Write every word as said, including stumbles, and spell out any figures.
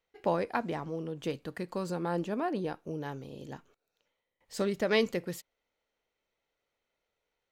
E poi abbiamo un oggetto. Che cosa mangia Maria? Una mela. Solitamente queste